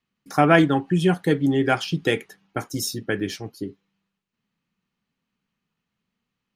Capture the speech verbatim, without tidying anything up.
Il travaille dans plusieurs cabinets d'architectes, participe à des chantiers.